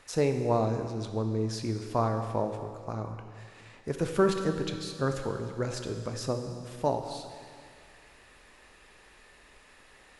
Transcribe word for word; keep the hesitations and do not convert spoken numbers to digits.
same wise as one may see the fire fall from a cloud, if the first impetus earthward is rested by some false